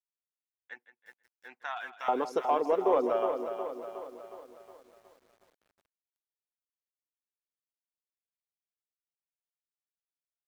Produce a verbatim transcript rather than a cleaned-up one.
انت انت نفس الحوار برضه ولا؟